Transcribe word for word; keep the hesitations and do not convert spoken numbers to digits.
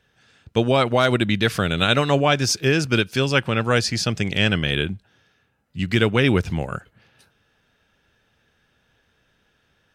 But why why would it be different? And I don't know why this is, but it feels like whenever I see something animated, you get away with more.